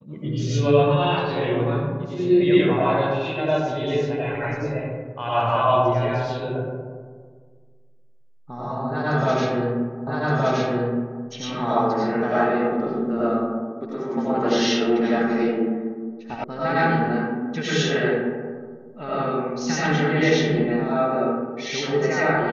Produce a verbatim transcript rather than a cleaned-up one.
你吃了吗？这个有吗？已经是变化的，去到企业才刚刚之前啊打包回家吃的。哦，那倒是，那倒是挺好的，就是大家有不同的不同风格的食物，这样可以。呃，那你们就是，嗯，像这种夜市里面它的食物的价格